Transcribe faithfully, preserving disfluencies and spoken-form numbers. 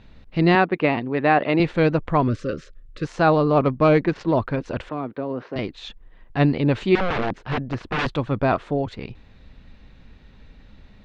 He now began, without any further promises, to sell a lot of bogus lockets at five dollars each, and in a few minutes had disposed of about forty.